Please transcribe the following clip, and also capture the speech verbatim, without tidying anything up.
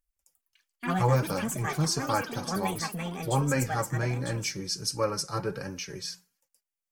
However, in classified catalogs, one may have main entries as well as added entries.